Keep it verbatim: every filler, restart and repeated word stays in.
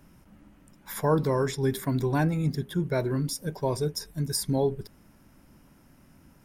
Four doors lead from the landing into two bedrooms, a closet, and a small boutique.